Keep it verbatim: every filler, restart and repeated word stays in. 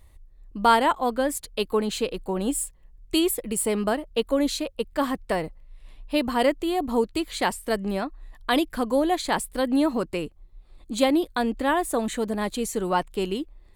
बारा ऑगस्ट एकोणीसशे एकोणीस, तीस डिसेंबर एकोणीसशे एक्काहत्तर हे भारतीय भौतिकशास्त्रज्ञ आणि खगोलशास्त्रज्ञ होते, ज्यांनी अंतराळ संशोधनाची सुरुवात केली.